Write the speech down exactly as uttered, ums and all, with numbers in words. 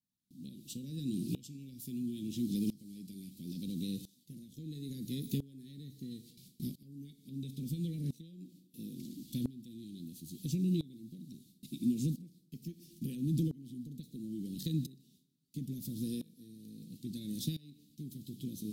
Bueno, Soraya no, eso no le hace ninguna ilusión que le dé una palmadita en la espalda, pero que, que Rajoy le diga que qué buena eres, que aún destrozando la región eh, te has mantenido en el déficit. Eso es lo único que le importa. Y nosotros, es que realmente lo que nos importa es cómo vive la gente, qué plazas de, eh, hospitalarias hay, qué infraestructuras